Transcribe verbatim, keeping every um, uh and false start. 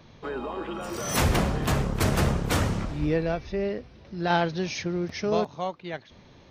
یه دفعه لرزش شروع شد. با خاک یک